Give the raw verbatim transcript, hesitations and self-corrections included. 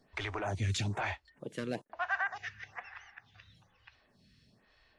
के लिए बुलाया गया, जानता है? वो चल